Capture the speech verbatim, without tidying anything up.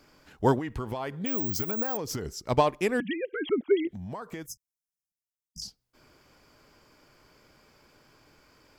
where we provide news and analysis about energy efficiency, markets,